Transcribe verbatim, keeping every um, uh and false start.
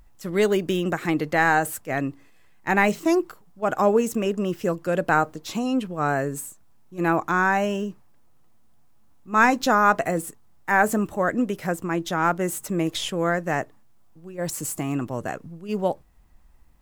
to really being behind a desk. And and I think what always made me feel good about the change was, you know, I my job as as important because my job is to make sure that we are sustainable, that we will